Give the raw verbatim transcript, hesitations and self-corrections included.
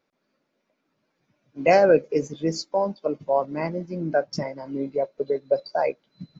David is responsible for managing the China Media Project website.